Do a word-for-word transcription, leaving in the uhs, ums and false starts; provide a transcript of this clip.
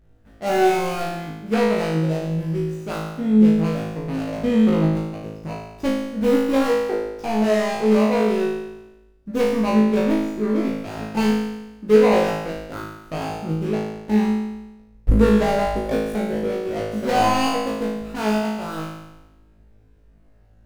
Uh, jag vill ändå visa deltagare på det gick jag fort. Och jag var ju, det som var mycket mest roligt där, det var att detta för mycket lätt. På grund av att det extra grejer. Ja, och så